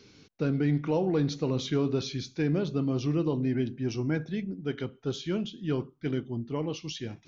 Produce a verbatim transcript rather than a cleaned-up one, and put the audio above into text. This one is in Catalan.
També inclou la instal·lació de sistemes de mesura del nivell piezomètric de captacions i el telecontrol associat.